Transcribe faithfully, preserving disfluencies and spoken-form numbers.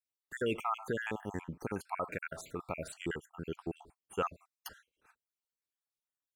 Say content and put this podcast for the past year. It's really cool. So,